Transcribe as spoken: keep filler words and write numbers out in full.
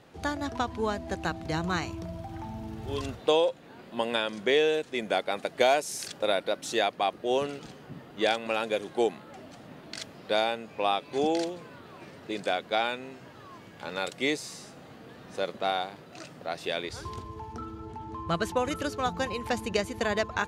tanah Papua tetap damai. Untuk mengambil tindakan tegas terhadap siapapun yang melanggar hukum dan pelaku tindakan anarkis serta rasialis. Mabes Polri terus melakukan investigasi terhadap